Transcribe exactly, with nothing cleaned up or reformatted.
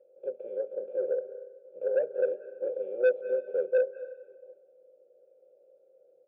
to your computer directly with a U S B cable.